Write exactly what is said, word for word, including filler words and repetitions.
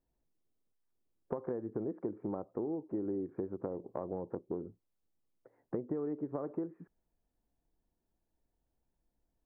Tu acredita nisso? Que ele se matou, que ele fez outra, alguma outra coisa? Tem teoria que fala que ele se